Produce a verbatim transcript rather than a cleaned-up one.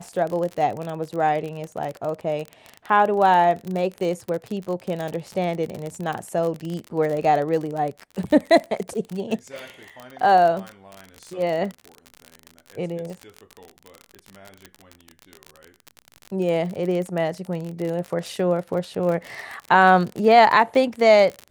struggle with that when I was writing. It's like, okay, how do I make this where people can understand it and it's not so deep where they got to really like dig in. Exactly. Finding the uh, fine line is such yeah, an important thing. And it's, it is. It's difficult, but it's magic when you do, right? Yeah, it is magic when you do it, for sure, for sure. Um, yeah, I think that